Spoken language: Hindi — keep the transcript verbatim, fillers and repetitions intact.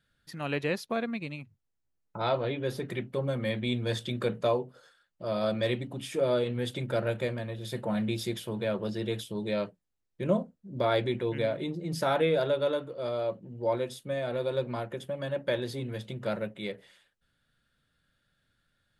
नॉलेज है इस बारे में कि नहीं? हाँ भाई, वैसे क्रिप्टो में मैं भी इन्वेस्टिंग करता हूँ। अ, मेरे भी कुछ इन्वेस्टिंग कर रखा है मैंने, जैसे कॉइन डी सिक्स हो गया, वजीरेक्स हो गया, यू नो बायबिट हो गया। हम्म। इन इन सारे अलग अलग वॉलेट्स में, अलग अलग मार्केट्स में मैंने पहले से इन्वेस्टिंग कर रखी है।